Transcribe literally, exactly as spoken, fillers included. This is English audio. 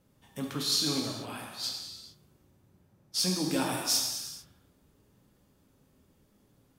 and pursuing our wives. Single guys,